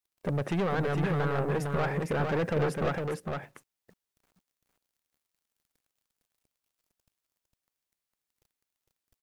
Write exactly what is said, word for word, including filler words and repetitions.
طب ما تيجي معانا يا عم، احنا ناقصنا واحد كده، ثلاثة وناقصنا واحد وناقصنا واحد.